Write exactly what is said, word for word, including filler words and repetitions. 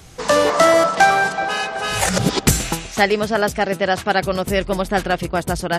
Salimos a las carreteras para conocer cómo está el tráfico a estas horas.